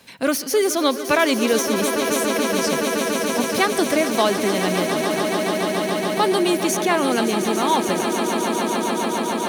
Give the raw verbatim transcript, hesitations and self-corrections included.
Queste sono parole di Rossini stesso che dice: ho pianto tre volte nella mia vita, quando mi fischiarono la mia prima opera,